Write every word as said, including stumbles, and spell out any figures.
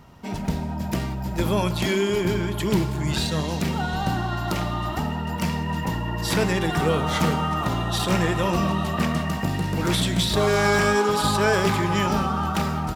Devant Dieu tout-puissant, sonnez les cloches, sonnez donc pour le succès de cette union.